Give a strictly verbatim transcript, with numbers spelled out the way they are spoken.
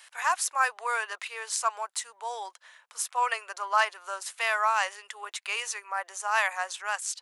Perhaps my word appears somewhat too bold, postponing the delight of those fair eyes into which gazing my desire has rest.